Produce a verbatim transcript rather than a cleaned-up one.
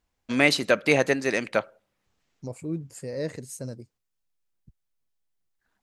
ماشي، طب دي هتنزل امتى؟ المفروض في اخر السنة دي.